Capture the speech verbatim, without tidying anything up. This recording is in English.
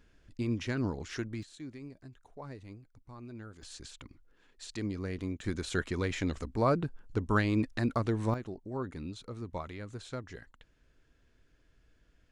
in general should be soothing and quieting upon the nervous system, stimulating to the circulation of the blood, the brain, and other vital organs of the body of the subject.